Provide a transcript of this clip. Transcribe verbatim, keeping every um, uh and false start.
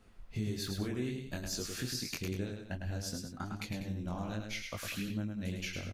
He is witty and sophisticated and has an uncanny knowledge of human nature.